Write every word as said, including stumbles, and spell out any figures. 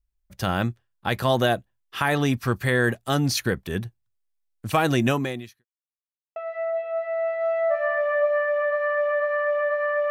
time. I call that highly prepared unscripted. And finally, no manuscript.